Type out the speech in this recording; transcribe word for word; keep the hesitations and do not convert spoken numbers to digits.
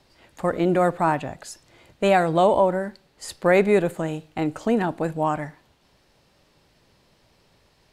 For indoor projects, they are low odor, spray beautifully, and clean up with water.